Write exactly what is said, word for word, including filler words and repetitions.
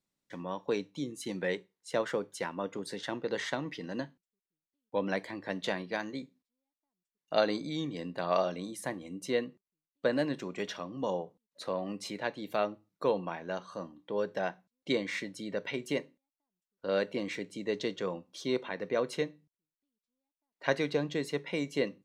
怎么会定性为销售假冒注册商标的商品了呢？我们来看看这样一个案例。二零一一年到二零一三年间，本案的主角程某从其他地方购买了很多的电视机的配件和电视机的这种贴牌的标签，他就将这些配件